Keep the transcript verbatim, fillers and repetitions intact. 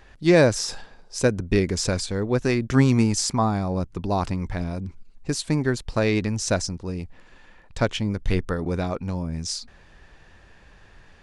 "Yes," said the big assessor, with a dreamy smile at the blotting pad. His fingers played incessantly, touching the paper without noise.